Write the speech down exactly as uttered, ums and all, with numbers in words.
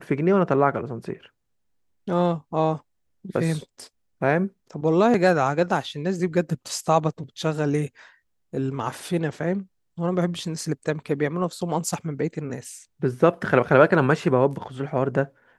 في جنيه وانا اطلعك على الاسانسير. اه اه، بس. فهمت. فاهم. طب والله جدع جدع، عشان الناس دي بجد بتستعبط وبتشغل ايه المعفنة، فاهم؟ وانا ما بحبش الناس اللي بتعمل كده، بيعملوا نفسهم انصح من بقية الناس. بالظبط، خلي خلي بالك انا ماشي بواب بخصوص الحوار ده.